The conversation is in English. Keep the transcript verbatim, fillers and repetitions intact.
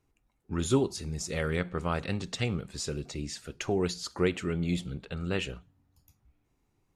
Resorts in this area provide entertainment facilities for tourists' greater amusement and leisure.